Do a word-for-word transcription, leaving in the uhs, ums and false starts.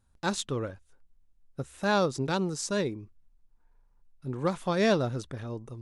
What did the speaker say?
Astoreth, a thousand and the same, and Raphaella has beheld them.